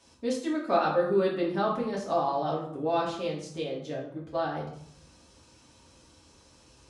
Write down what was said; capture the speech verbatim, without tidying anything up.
Mister Micawber, who had been helping us all out of the wash-hand stand jug, replied,